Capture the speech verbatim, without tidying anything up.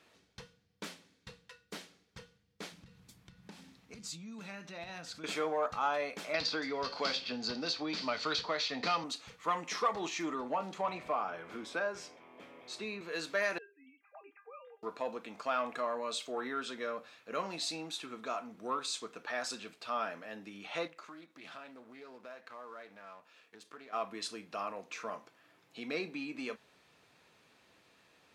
It's You Had to Ask, the show where I answer your questions. And this week, my first question comes from Troubleshooter one twenty-five, who says, Steve, as bad as the twenty twelve Republican clown car was four years ago, it only seems to have gotten worse with the passage of time. And the head creep behind the wheel of that car right now is pretty obviously Donald Trump. He may be the